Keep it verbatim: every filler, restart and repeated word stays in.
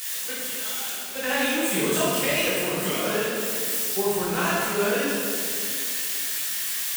But, but how do you feel? It's okay if we're good, or if we're not good.